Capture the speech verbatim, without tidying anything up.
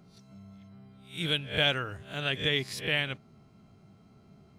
even better, and like they expand